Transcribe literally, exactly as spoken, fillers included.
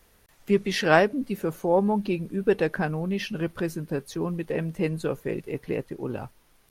Wir beschreiben die Verformung gegenüber der kanonischen Repräsentation mit einem Tensorfeld, erklärte Ulla.